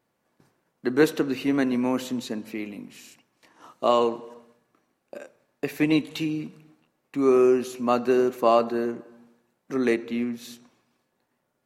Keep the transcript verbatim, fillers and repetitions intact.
the best of the human emotions and feelings. Our affinity towards mother, father, relatives,